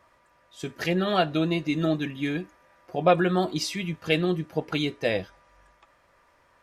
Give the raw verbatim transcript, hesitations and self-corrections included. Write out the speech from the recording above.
Ce prénom a donné des noms de lieux, probablement issus du prénom du propriétaire.